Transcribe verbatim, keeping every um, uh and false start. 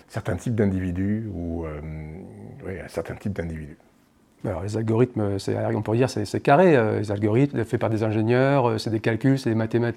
certains types d'individus ou euh, oui, un certain type d'individus. Alors, les algorithmes, c'est, on pourrait dire c'est, c'est carré. Les algorithmes faits par des ingénieurs, c'est des calculs, c'est des mathématiques.